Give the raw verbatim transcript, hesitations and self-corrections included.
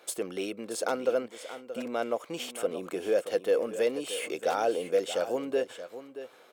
aus dem Leben des anderen, die man noch nicht von ihm gehört hätte, und wenn ich, egal in welcher Runde,